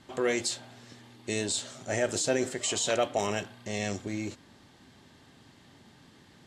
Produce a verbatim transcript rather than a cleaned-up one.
Operates is I have the setting fixture set up on it, and we